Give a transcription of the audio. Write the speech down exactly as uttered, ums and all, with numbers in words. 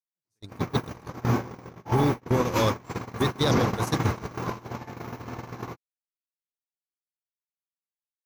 सिंह के पुत्र थे। रूप, गुण और विद्या में प्रसिद्ध थे।